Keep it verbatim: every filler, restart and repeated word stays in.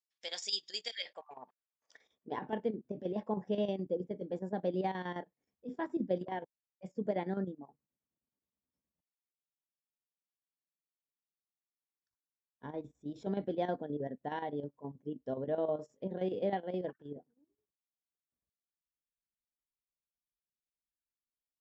Pero sí, Twitter es como, aparte te peleas con gente, ¿viste? Te empezás a pelear. Es fácil pelear, es súper anónimo. Ay, sí, yo me he peleado con libertarios, con Crypto Bros. Es re- era re divertido.